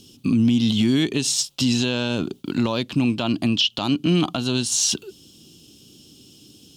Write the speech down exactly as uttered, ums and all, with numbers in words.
Milieu ist diese Leugnung dann entstanden? Also es